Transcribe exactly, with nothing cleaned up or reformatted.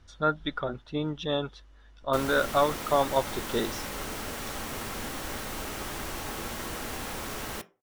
not be contingent on the outcome of the case.